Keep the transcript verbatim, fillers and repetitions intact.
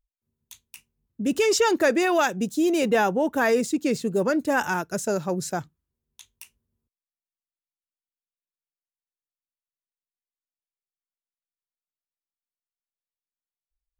Bikin shan kabewa biki ne da bokaye suke shugabanta a ƙasar Hausa.